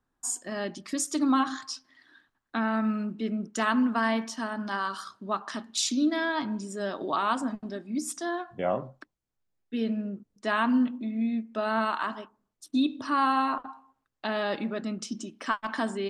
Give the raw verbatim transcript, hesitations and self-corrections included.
äh, die Küste gemacht, ähm, bin dann weiter nach Huacachina in diese Oase in der Wüste, Ja. bin dann über Arequipa, äh, über den Titicacasee